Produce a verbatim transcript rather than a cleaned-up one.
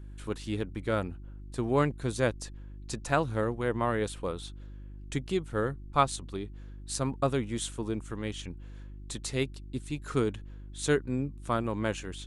what he had begun, to warn Cosette, to tell her where Marius was, to give her, possibly, some other useful information, to take, if he could, certain final measures.